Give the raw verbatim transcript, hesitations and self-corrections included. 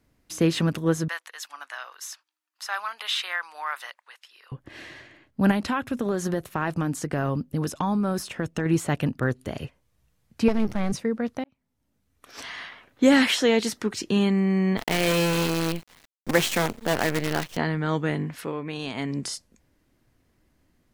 Conversation with Elizabeth is one of those, so I wanted to share more of it with you. When I talked with Elizabeth five months ago, it was almost her thirty-second birthday. Do you have any plans for your birthday? Yeah, actually, I just booked in a restaurant that I really like down in Melbourne for me and